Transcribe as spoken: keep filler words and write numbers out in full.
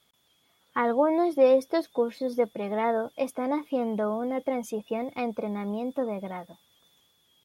Algunos de estos cursos de pregrado están haciendo una transición a entrenamiento de grado.